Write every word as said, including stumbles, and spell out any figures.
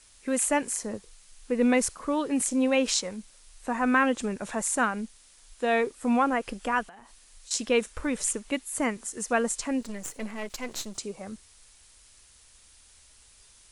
who was censured with the most cruel insinuation for her management of her son, though, from what I could gather, she gave proofs of good sense as well as tenderness in her attention to him.